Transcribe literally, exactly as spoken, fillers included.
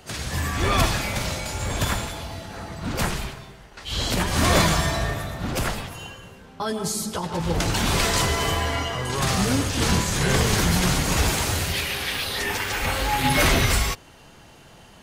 Unstoppable.